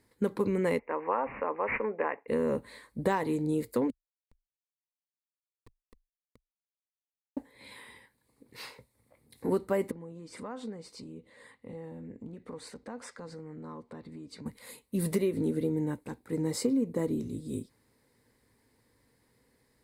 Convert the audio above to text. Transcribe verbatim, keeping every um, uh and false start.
напоминает о вас, о вашем даре. Э, даре не в том, вот поэтому есть важность, и э, не просто так сказано на алтарь ведьмы. И в древние времена так приносили и дарили ей.